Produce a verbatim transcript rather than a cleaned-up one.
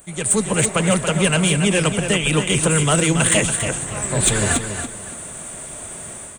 Y el fútbol español también a mí, mire Lopetegui lo que hizo en el Madrid, una gesta.